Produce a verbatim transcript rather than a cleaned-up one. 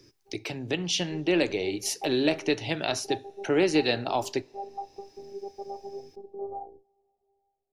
The convention delegates elected him as the president of the